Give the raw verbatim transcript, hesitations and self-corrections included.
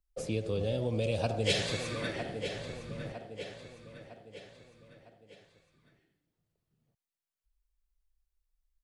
शख्सियत हो जाए, वो मेरे हर दिन की शख्सियत है, हर दिन की शख्सियत है, हर दिन की शख्सियत है, हर दिन की शख्सियत है, हर दिन की शख्सियत है।